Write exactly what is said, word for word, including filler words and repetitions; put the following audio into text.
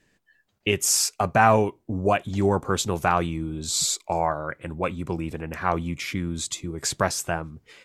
it's about what your personal values are and what you believe in and how you choose to express them